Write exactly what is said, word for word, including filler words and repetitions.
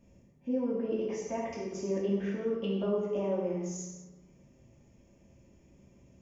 He will be expected to improve in both areas.